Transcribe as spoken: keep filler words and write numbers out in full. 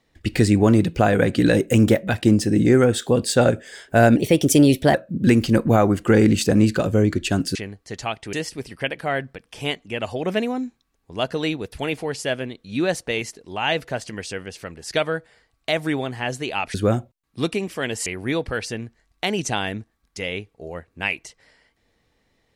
because he wanted to play regularly and get back into the Euro squad. So um, if he continues play- linking up well with Grealish, then he's got a very good chance. To talk to assist with your credit card but can't get a hold of anyone? Well, luckily, with twenty-four seven U S-based live customer service from Discover, everyone has the option as well. Looking for an, a real person anytime, day or night.